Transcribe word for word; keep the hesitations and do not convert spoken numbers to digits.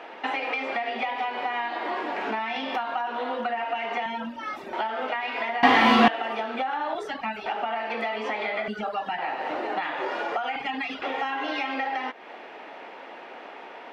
Sekdes dari Jakarta naik kapal dulu berapa jam, lalu naik darat berapa jam, jauh sekali, apalagi dari saya dari Jawa Barat. Nah, oleh karena itu kami yang datang